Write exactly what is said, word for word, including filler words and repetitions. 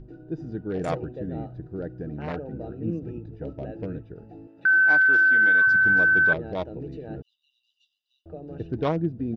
This is a great opportunity to correct any marking or instinct to jump on furniture. After a few minutes, you can let the dog off the leash. If the dog is being